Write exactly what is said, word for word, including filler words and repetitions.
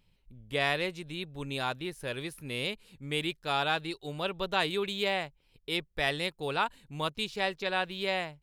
Garage दी बुनियादी service ने मेरी कारा दी उमर बधाई ओड़ी ऐ। एह् पैह्‌लें कोला मती शैल चला दी ऐ!